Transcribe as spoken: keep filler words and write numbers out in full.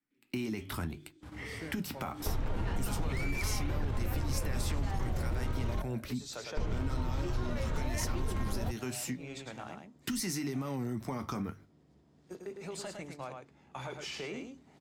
et électronique. Tout y passe. Que ce soit un remerciement ou des félicitations pour un travail bien accompli, un honneur ou une reconnaissance que vous avez reçue, tous ces éléments ont un point en commun.